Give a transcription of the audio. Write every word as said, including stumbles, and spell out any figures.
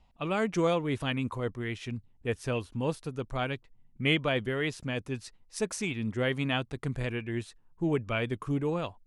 A large oil refining corporation that sells most of the product may by various methods succeed in driving out the competitors who would buy the crude oil.